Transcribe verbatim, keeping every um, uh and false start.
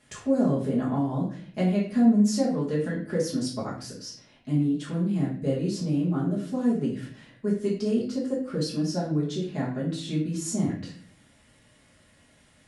twelve in all, and had come in several different Christmas boxes, and each one had Betty's name on the flyleaf, with the date of the Christmas on which it happened to be sent.